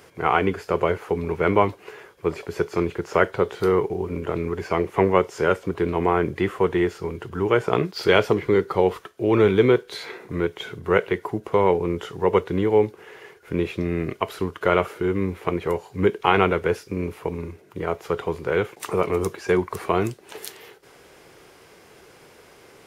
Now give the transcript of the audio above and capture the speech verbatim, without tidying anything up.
ja, einiges dabei vom November, was sich bis jetzt noch nicht gezeigt hatte. Und dann würde ich sagen, fangen wir zuerst mit den normalen D V Ds und Blu-rays an. Zuerst habe ich mir gekauft Ohne Limit mit Bradley Cooper und Robert De Niro. Finde ich ein absolut geiler Film. Fand ich auch mit einer der besten vom Jahr zweitausendelf. Also hat mir wirklich sehr gut gefallen.